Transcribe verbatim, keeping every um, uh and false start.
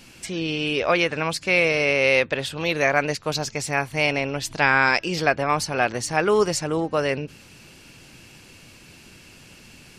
Sí, oye, tenemos que presumir de grandes cosas que se hacen en nuestra isla. Te vamos a hablar de salud, de salud bucodental.